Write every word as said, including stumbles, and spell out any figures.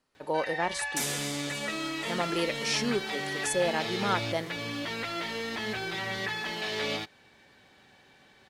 gå överstyr när man blir sjukligt fixerad vid maten.